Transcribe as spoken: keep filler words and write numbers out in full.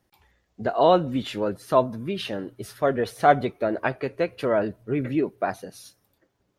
The old visual subdivision is further subject to an architectural review process.